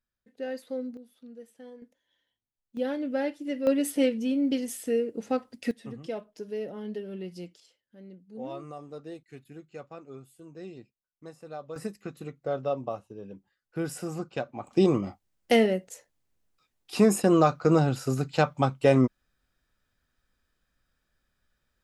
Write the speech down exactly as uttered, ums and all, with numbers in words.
Tekrar son bulsun desen, yani belki de böyle sevdiğin birisi ufak bir Hı kötülük hı. yaptı ve aniden ölecek. Hani O bunu anlamda değil, kötülük yapan ölsün değil. Mesela basit kötülüklerden bahsedelim. Hırsızlık yapmak değil mi? evet. Kimsenin hakkına hırsızlık yapmak gelmiyor.